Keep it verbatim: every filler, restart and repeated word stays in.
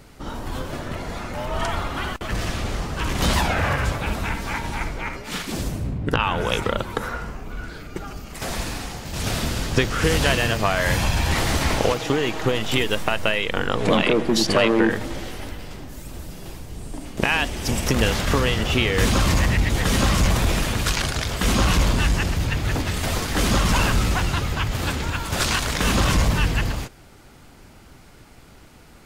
No way, bro. The cringe identifier. What's really cringe here is the fact that I earn a light sniper. That's something that's cringe here.